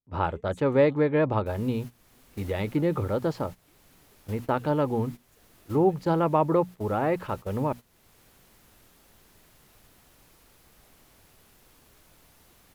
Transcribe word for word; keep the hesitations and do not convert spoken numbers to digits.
भारताच्या वेगवेगळ्या भागांनी कित्याय कितें घडत आसा आनी ताका लागून लोक जाला बाबडो पुराय खाकनवाळ.